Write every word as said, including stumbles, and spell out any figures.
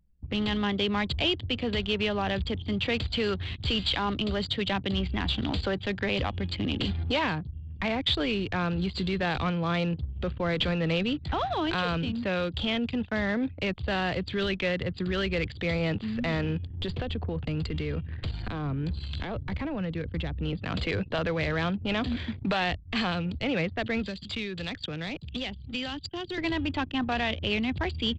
on Monday, March eighth, because I give you a lot of tips and tricks to teach um, English to Japanese nationals. So it's a great opportunity. Yeah. I actually um, used to do that online before I joined the Navy. Oh, interesting. Um, so can confirm it's uh, it's really good. It's a really good experience mm-hmm. and just such a cool thing to do. Um, I, I kind of want to do it for Japanese now too, the other way around, you know? Mm-hmm. But um, anyways, that brings us to the next one, right? Yes. The last class we're going to be talking about at A N F R C